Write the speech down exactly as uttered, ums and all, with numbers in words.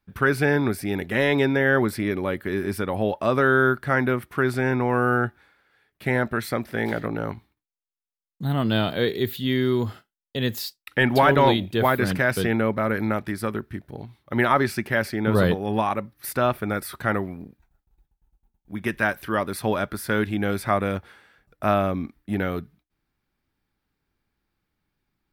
prison? Was he in a gang in there? Was he in like, is it a whole other kind of prison or camp or something? I don't know. I don't know. If you, and it's and why totally don't why does Cassian but, know about it and not these other people? I mean, obviously Cassian knows right. a lot of stuff, and that's kind of we get that throughout this whole episode. He knows how to, um, you know,